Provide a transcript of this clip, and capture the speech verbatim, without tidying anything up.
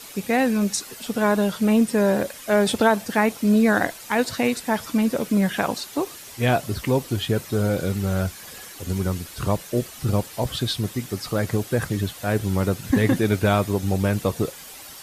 Hè? Want zodra de gemeente, uh, zodra het Rijk meer uitgeeft, krijgt de gemeente ook meer geld, toch? Ja, dat klopt. Dus je hebt uh, een, uh, wat noem je dan, de trap op, trap af systematiek. Dat is gelijk heel technisch en spijt me, maar dat betekent inderdaad dat op het moment dat de